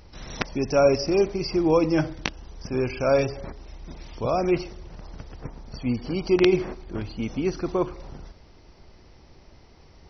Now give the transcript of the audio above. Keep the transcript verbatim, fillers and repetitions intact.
Святая Церковь сегодня совершает память святителей, то есть епископов,